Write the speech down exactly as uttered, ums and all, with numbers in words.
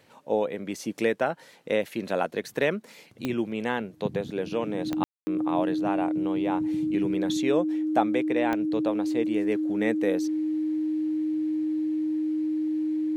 o en bicicleta eh, fins a l'altre extrem, il·luminant totes les zones. A hores d'ara no hi ha il·luminació, també creant tota una sèrie de cunetes